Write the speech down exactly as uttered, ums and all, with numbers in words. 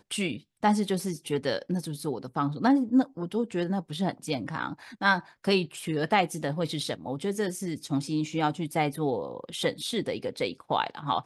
剧，但是就是觉得那就是我的放松，但是那我都觉得那不是很健康。那可以取而代之的会是什么？我觉得这是重新需要去再做审视的一个这一块了哈。